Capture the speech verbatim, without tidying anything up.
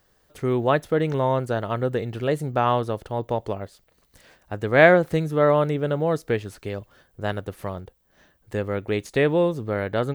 through wide-spreading lawns and under the interlacing boughs of tall poplars. At the rear, things were on even a more spacious scale than at the front. There were great stables where a dozen